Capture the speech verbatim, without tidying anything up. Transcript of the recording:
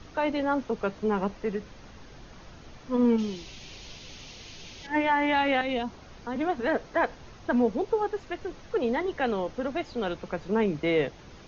界でなんとか繋がってる。うん。いやいやいやいやいや、あります。だ、だ、だもう本当私別に特に何かのプロフェッショナルとかじゃないんで、